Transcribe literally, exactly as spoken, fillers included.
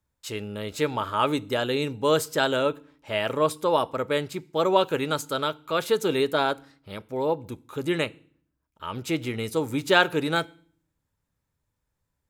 चेन्नयचे म्हाविद्यालयीन बस चालक हेर रस्तो वापरप्यांची पर्वा करिनासतना कशे चलयतात हें पळोवप दुख्खदिणें. आमचे जिणेचो विचार करिनात.